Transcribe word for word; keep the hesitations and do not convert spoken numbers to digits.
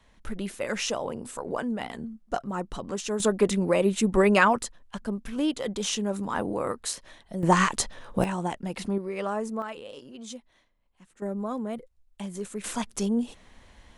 Pretty fair showing for one man, but my publishers are getting ready to bring out a complete edition of my works, and that, well, that makes me realize my age. After a moment, as if reflecting,